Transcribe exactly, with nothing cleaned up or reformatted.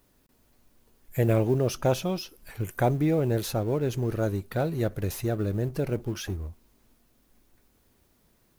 En algunos casos, el cambio en el sabor es muy radical y apreciablemente repulsivo.